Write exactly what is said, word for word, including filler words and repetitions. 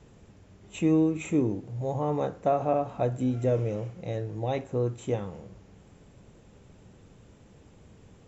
Zhu Xu, Mohamed Taha Haji Jamil and Michael Chiang